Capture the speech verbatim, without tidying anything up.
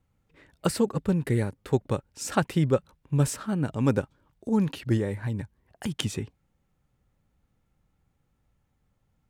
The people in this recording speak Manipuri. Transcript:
ꯑꯁꯣꯛ-ꯑꯄꯟ ꯀꯌꯥ ꯊꯣꯛꯄ ꯁꯥꯊꯤꯕ ꯃꯁꯥꯟꯅ ꯑꯃꯗ ꯑꯣꯟꯈꯤꯕ ꯌꯥꯏ ꯍꯥꯏꯅ ꯑꯩ ꯀꯤꯖꯩ꯫